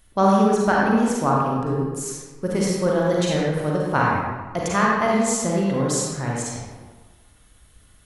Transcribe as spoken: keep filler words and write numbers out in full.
While he was buttoning his walking boots, with his foot on the chair before the fire, a tap at his study door surprised him.